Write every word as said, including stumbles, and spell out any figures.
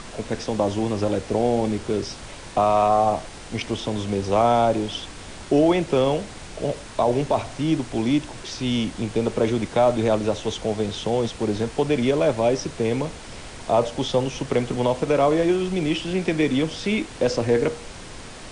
confecção das urnas eletrônicas, a instrução dos mesários, ou então algum partido político que se entenda prejudicado em realizar suas convenções, por exemplo, poderia levar esse tema à discussão no Supremo Tribunal Federal, e aí os ministros entenderiam se essa regra